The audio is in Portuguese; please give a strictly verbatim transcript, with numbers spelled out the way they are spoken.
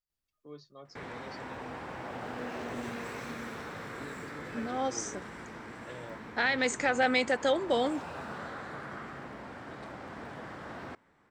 Pô, esse final de semana eu só tenho Nossa. É, Ai, mas casamento é tão bom.